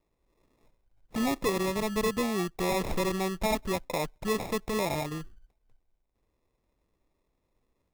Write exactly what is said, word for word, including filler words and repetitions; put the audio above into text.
I motori avrebbero dovuto essere montati a coppie sotto le ali.